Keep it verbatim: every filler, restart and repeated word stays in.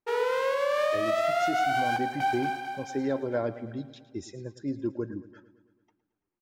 Elle est successivement députée, conseillère de la République et sénatrice de Guadeloupe.